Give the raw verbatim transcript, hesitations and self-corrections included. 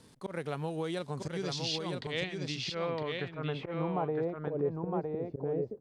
reclamó güey al Concello de Xixón, que dixo textualmente no Maré, cuáles son as